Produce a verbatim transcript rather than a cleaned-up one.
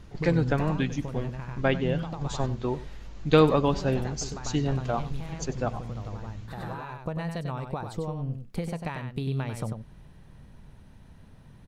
Au cas notamment de Dupont, Bayer, Monsanto, Dow AgroScience, Syngenta, et cetera. ก็น่าจะน้อยกว่าช่วงเทศกาลปีใหม่สง